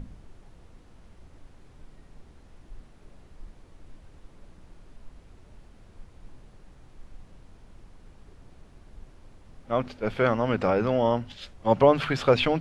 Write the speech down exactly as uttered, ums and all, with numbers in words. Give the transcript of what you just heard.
Non, tout à fait, hein, non mais t'as raison, hein. En parlant de frustration,